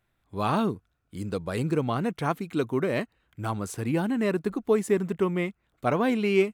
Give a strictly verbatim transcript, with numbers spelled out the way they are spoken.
Wow! இந்த பயங்கரமான டிராஃபிக்ல கூட நாம சரியான நேரத்துக்கு போய் சேர்ந்துட்டோமே, பரவாயில்லையே!